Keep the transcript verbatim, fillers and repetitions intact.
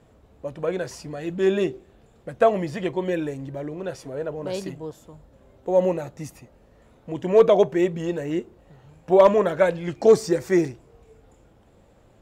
bato baki na sima ebele maintenant musique est comme lengi balongo na sima na bon na si pour mon artiste mutu mota ko payer bien na ye pour amona ka likosi ya feri